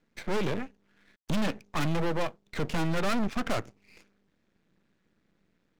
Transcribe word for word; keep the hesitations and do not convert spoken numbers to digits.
Şöyle, yine anne baba kökenleri aynı fakat